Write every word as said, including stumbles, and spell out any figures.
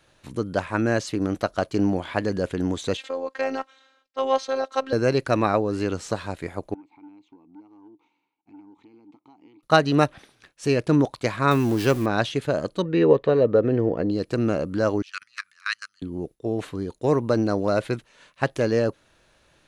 ضد حماس في منطقة محددة في المستشفى، وكان تواصل قبل ذلك مع وزير الصحة في حكومة حماس وأبلغه أنه خلال الدقائق القادمة سيتم اقتحام مجمع الشفاء الطبي، وطلب منه أن يتم إبلاغ الجميع بعدم الوقوف قرب النوافذ حتى لا